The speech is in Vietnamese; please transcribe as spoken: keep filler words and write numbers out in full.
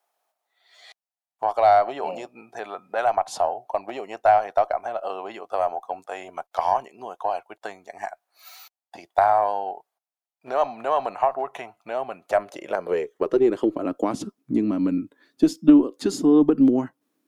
Hoặc là ví dụ như thì đây là mặt xấu, còn ví dụ như tao thì tao cảm thấy là ừ ví dụ tao vào một công ty mà có những người có marketing chẳng hạn, thì tao nếu mà nếu mà mình hardworking, nếu mà mình chăm chỉ làm việc và tất nhiên là không phải là quá sức, nhưng mà mình just do just a little bit more,